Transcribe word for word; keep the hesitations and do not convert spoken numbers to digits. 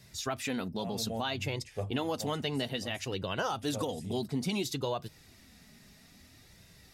disruption of global supply chains. You know what's one thing that has actually gone up is gold. Gold continues to go up.